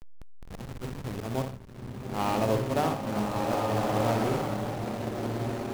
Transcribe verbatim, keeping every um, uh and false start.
Vamos a la doctora.